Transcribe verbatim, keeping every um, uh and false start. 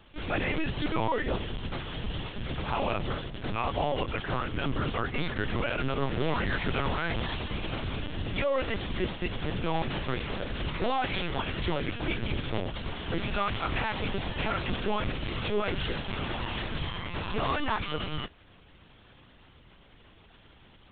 My name is Tudorial. However, not all of the current members are eager to add another warrior to their ranks. You're the specific zone three. Why do you want to join the Picnic Zone? Are you not unhappy with the current employment situation? You're not looking